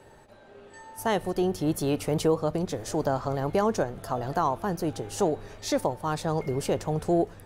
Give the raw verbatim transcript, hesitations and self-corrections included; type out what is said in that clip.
塞夫丁提及，全球和平指数的衡量标准考量到犯罪指数是否发生流血冲突。